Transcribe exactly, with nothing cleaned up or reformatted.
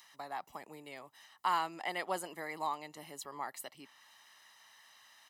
By that point, we knew. Um, and it wasn't very long into his remarks that he...